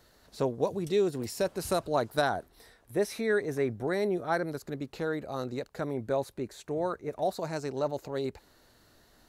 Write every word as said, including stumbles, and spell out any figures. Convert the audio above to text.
So what we do is we set this up like that. This here is a brand new item that's going to be carried on the upcoming Bell Speak store. It also has a level three